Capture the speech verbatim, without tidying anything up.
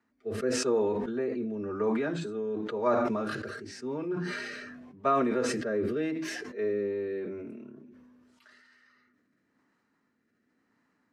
פרופסור לאימונולוגיה, שזו תורת מערכת החיסון, באוניברסיטה העברית.